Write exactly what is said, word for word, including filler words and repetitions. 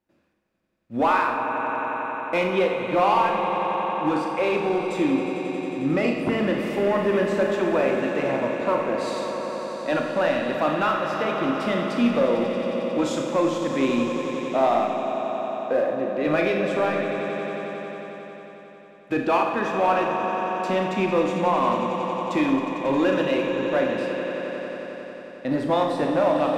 Wow. And yet God was able to make them and form them in such a way that they have a purpose and a plan. If I'm not mistaken, Tim Tebow was supposed to be, uh, uh, am I getting this right? The doctors wanted Tim Tebow's mom to eliminate the pregnancy. And his mom said, no, I'm not